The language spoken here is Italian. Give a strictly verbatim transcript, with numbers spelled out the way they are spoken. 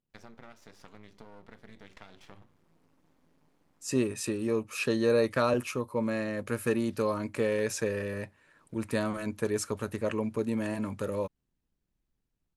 È sempre la stessa, con il tuo preferito il calcio. Sì, sì, io sceglierei calcio come preferito, anche se ultimamente riesco a praticarlo un po' di meno, però